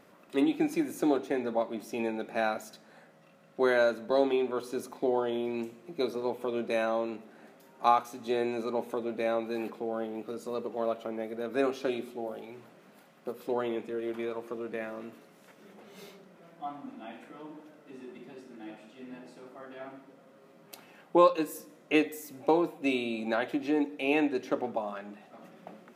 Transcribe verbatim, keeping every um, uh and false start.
And you can see the similar trends of what we've seen in the past. Whereas bromine versus chlorine, it goes a little further down. Oxygen is a little further down than chlorine because it's a little bit more electronegative. They don't show you fluorine, but fluorine in theory would be a little further down. On the nitro, is it because of the nitrogen that's so far down? Well, it's it's both the nitrogen and the triple bond.